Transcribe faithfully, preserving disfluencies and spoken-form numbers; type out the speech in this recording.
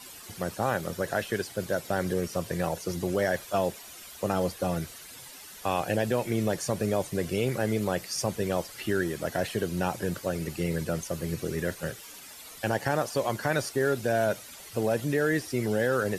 with my time. I was like, I should have spent that time doing something else. This is the way I felt when I was done. Uh, and I don't mean like something else in the game. I mean like something else, period. Like I should have not been playing the game and done something completely different. And I kind of, so I'm kind of scared that the legendaries seem rare and it